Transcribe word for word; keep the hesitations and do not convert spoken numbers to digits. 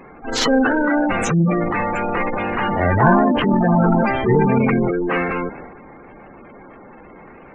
So deep, and I cannot believe